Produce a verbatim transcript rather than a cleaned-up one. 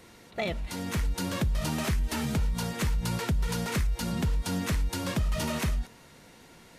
เสร็จ